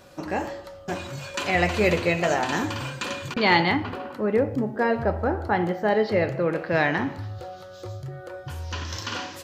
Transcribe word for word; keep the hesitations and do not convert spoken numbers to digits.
നമുക്ക് ഇളക്കി എടുക്കേണ്ടതാണ്. ഞാൻ ഒരു മുക്കാൽ കപ്പ് പഞ്ചസാര ചേർത്ത് കൊടുക്കുകയാണ്.